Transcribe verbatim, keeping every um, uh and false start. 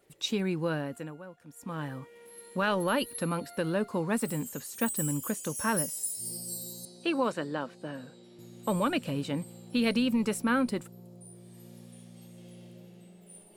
cheery words and a welcome smile, well liked amongst the local residents of Streatham and Crystal Palace. He was a love, though. On one occasion, he had even dismounted